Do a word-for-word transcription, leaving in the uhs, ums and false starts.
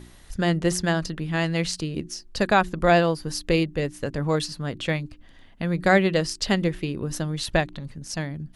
Men dismounted behind their steeds, took off the bridles with spade bits that their horses might drink, and regarded us tenderfeet with some respect and concern.